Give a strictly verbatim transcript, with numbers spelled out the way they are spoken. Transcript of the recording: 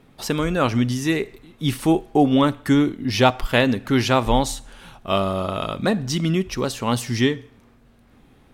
forcément une heure. Je me disais, il faut au moins que j'apprenne, que j'avance, euh, même dix minutes, tu vois, sur un sujet.